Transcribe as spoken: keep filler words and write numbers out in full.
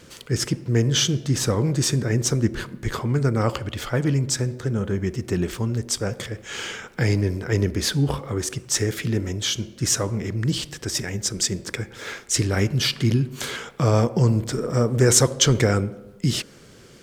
Es gibt Menschen, die sagen, die sind einsam, die bekommen dann auch über die Freiwilligenzentren oder über die Telefonnetzwerke einen, einen Besuch. Aber es gibt sehr viele Menschen, die sagen eben nicht, dass sie einsam sind. Gell? Sie leiden still. Und wer sagt schon gern, ich